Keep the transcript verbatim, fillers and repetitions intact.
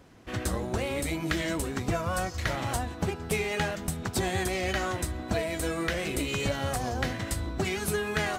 Waiting here with your car. Pick it up, turn it on, play the radio. Wheels around